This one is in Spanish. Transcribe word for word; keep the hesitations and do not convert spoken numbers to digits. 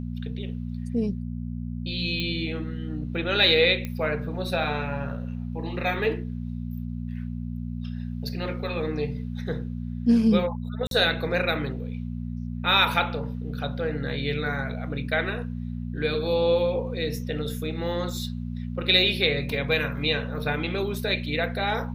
¿qué tiene? Sí. Y um, primero la llevé, fuimos a por un ramen. Es que no recuerdo dónde. Bueno, fuimos a comer ramen, güey. Ah, Jato, en Jato, en, ahí en la Americana. Luego este, nos fuimos, porque le dije que, bueno, mía, o sea, a mí me gusta de que ir acá